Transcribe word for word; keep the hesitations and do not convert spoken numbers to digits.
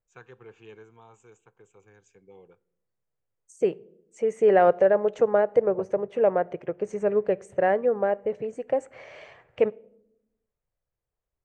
O sea, que prefieres más esta que estás ejerciendo ahora. Sí, sí, sí, la otra era mucho mate, me gusta mucho la mate, creo que sí es algo que extraño, mate, físicas, que